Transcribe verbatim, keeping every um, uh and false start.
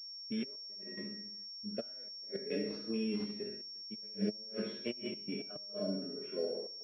The diet can squeeze the more safety out onto the floor.